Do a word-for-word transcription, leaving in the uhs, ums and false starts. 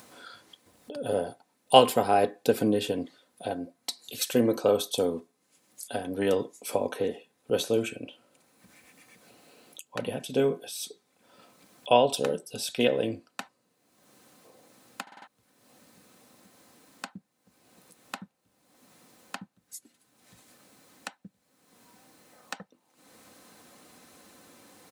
uh, ultra high definition and extremely close to uh, real four K resolution. What you have to do is alter the scaling